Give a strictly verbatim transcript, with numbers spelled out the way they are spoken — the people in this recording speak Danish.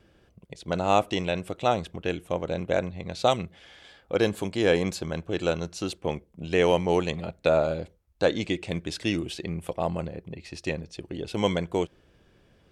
Så man har haft en eller anden forklaringsmodel for, hvordan verden hænger sammen, og den fungerer indtil man på et eller andet tidspunkt laver målinger, der, der ikke kan beskrives inden for rammerne af den eksisterende teori. Og så må man gå